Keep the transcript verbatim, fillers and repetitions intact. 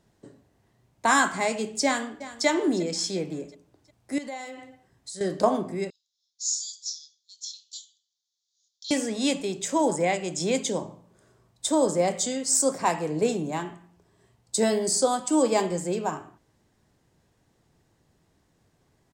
大台的江江面系列，骨头是铜骨，这是一对超然的结构，超然具思考的力量，全上这样的希望。